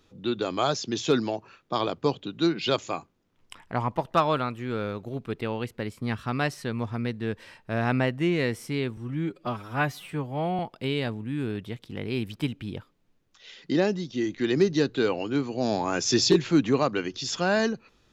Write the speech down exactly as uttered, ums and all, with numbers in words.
de Damas, mais seulement par la porte de Jaffa. Alors un porte-parole hein, du euh, groupe terroriste palestinien Hamas, Mohamed euh, Hamadeh, euh, s'est voulu rassurant et a voulu euh, dire qu'il allait éviter le pire. Il a indiqué que les médiateurs, en œuvrant à un cessez-le-feu durable avec Israël,